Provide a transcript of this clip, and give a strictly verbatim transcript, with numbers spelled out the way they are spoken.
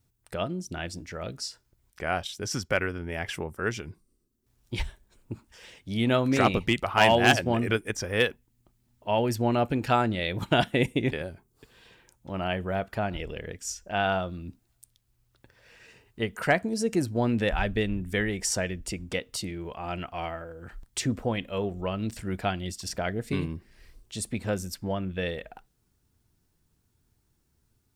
guns, knives, and drugs. Gosh, this is better than the actual version. Yeah. You know me. Drop a beat behind always that one, and it, it's a hit. Always one up in Kanye when I yeah. when I rap Kanye lyrics. Um, it, crack music is one that I've been very excited to get to on our two point oh run through Kanye's discography, mm. just because it's one that